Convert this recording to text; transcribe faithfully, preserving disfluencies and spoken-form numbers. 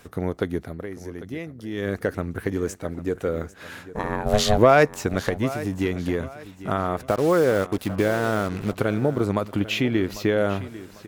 Только мы в итоге там рейзили деньги, как нам приходилось там где-то выживать, находить эти деньги. А второе, у тебя натуральным образом отключили все